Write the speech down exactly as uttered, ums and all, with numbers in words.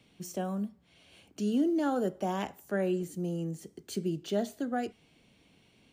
Stone. Do you know that that phrase means to be just the right